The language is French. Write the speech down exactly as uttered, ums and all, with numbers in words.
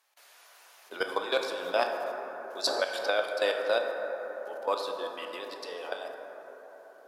Il évolue actuellement au Shakhtar Donetsk au poste de milieu de terrain.